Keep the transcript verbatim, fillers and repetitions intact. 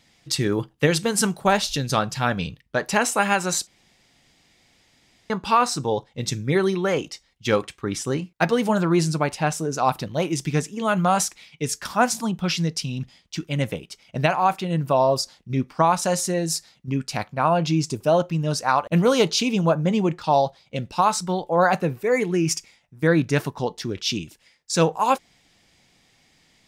Two, there's been some questions on timing, but Tesla has a sp- impossible into merely late, joked Priestley. I believe one of the reasons why Tesla is often late is because Elon Musk is constantly pushing the team to innovate. And that often involves new processes, new technologies, developing those out, and really achieving what many would call impossible, or at the very least, very difficult to achieve. So often